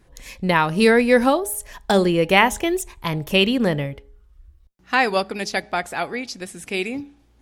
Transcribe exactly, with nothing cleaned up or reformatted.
Now, here are your hosts, Aaliyah Gaskins and Katie Leonard. Hi, welcome to Checkbox Outreach. This is Katie.